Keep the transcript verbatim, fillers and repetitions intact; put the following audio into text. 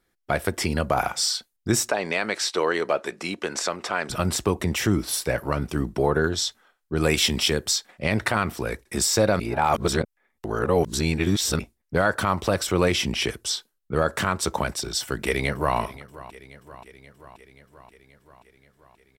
by Fatina Bass. This dynamic story about the deep and sometimes unspoken truths that run through borders, relationships, and conflict is set on the opposite word. There are complex relationships. There are consequences for getting it wrong.